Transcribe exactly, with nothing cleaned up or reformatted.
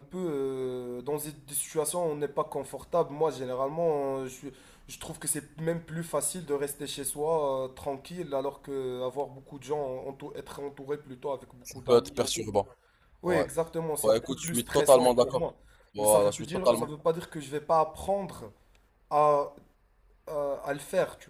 un peu euh, dans des des situations où on n'est pas confortable. Moi, généralement, euh, je, suis- je trouve que c'est même plus facile de rester chez soi euh, tranquille alors que avoir beaucoup de gens, entou- être entouré plutôt avec Ça beaucoup peut être d'amis et tout. perturbant. Oui, Ouais. exactement, c'est Ouais, beaucoup écoute, je plus suis stressant totalement pour d'accord. moi. Mais ça veut Voilà, je plus suis dire, ça totalement. veut pas dire que je vais pas apprendre à, à, à le faire, tu